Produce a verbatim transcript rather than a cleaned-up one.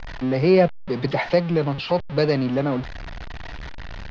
اللي هي بتحتاج لنشاط بدني اللي انا قلت